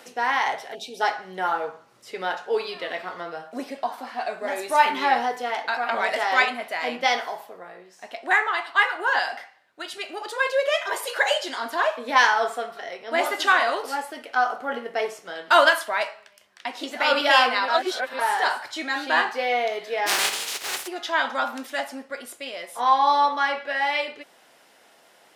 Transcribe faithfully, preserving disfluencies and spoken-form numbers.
it's bad. And she was like, no, too much. Or you did, I can't remember. We could offer her a rose. Let's brighten her, her day. Uh, all right, let's day, brighten her day. And then offer rose. Okay, where am I? I'm at work. Which, what do I do again? I'm a secret agent, aren't I? Yeah, or something. And where's the, the child? Where's the, uh, probably in the basement. Oh, that's right. I keep the baby oh, yeah, here now. Oh, she was stuck, do you remember? She did, yeah. See your child rather than flirting with Britney Spears. Oh, my baby.